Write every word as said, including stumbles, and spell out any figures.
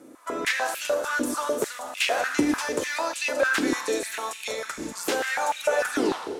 Я не хочу тебя видеть с другим. Знаю, пройду.